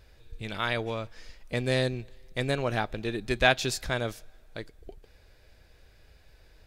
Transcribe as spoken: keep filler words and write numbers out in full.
in Iowa, and then and then what happened? Did it did that just kind of like